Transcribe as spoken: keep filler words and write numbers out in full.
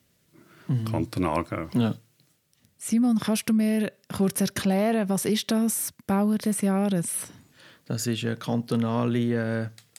mhm. Kanton Aargau. Ja. Simon, kannst du mir kurz erklären, was ist das Bauer des Jahres? Das ist eine kantonale äh,